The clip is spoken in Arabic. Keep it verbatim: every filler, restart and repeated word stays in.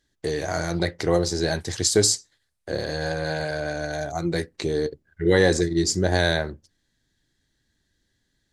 آه، عندك رواية مثلا زي أنتي خريستوس. آه، عندك آه، رواية زي اسمها